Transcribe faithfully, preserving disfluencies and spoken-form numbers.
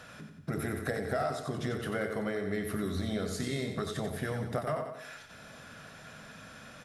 Prefiro ficar em casa, quando o dia estiver meio, meio friozinho assim, para assistir um filme e tal.